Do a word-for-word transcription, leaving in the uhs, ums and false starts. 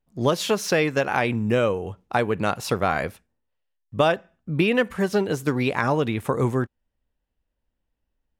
Let's just say that I know I would not survive. But being in prison is the reality for over